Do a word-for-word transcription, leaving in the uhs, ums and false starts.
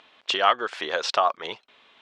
Geography has taught me.